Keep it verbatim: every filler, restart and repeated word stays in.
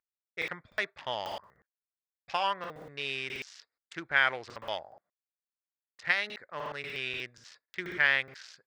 it can play Pong. Pong only needs two paddles and a ball. Tank only needs two tanks